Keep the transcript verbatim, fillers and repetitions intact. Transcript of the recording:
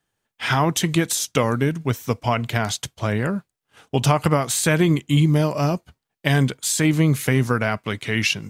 how to get started with the podcast player. We'll talk about setting email up and saving favorite applications.